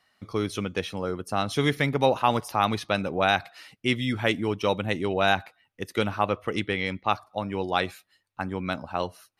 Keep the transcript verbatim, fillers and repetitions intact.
include some additional overtime. So if you think about how much time we spend at work, if you hate your job and hate your work, it's going to have a pretty big impact on your life and your mental health.